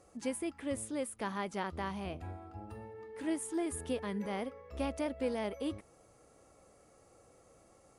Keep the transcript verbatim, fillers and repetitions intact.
जिसे क्रिसलिस कहा जाता है। क्रिसलिस के अंदर कैटरपिलर एक